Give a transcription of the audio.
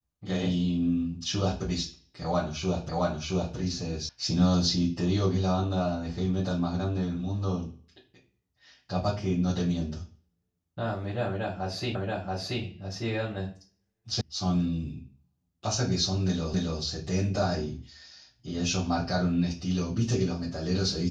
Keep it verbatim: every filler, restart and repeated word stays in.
Ok. y mm, Judas Priest. Que bueno, Judas, que bueno, Judas Priest es, si no, si te digo que es la banda de heavy metal más grande del mundo, capaz que no te miento. Ah, mirá, mirá, así, mirá, así, así de grande. Son, pasa que son de los, de los setenta y, y ellos marcaron un estilo, viste que los metaleros se